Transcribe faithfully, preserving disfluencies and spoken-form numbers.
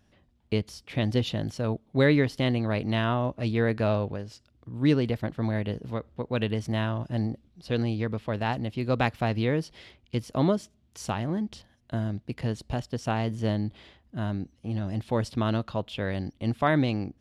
its transition. So where you're standing right now a year ago was really different from where it is, what, what it is now, and certainly a year before that. And if you go back five years, it's almost silent um, because pesticides and um, you know enforced monoculture and in farming